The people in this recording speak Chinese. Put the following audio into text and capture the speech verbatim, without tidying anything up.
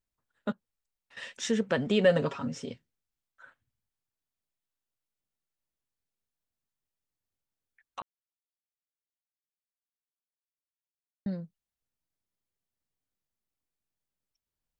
吃是本地的那个螃蟹。嗯